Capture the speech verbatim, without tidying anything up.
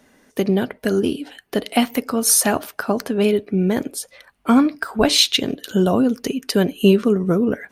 did not believe that ethical self-cultivated meant unquestioned loyalty to an evil ruler.